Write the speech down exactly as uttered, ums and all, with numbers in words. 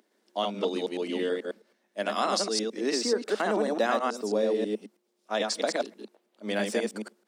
unbelievable year. And honestly, this year kind of went down as the way I expected. I mean, I think